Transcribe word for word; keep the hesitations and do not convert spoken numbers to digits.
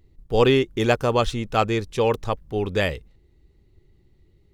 পরে এলাকাবাসী তাদের চড়থাপ্পড় দেয়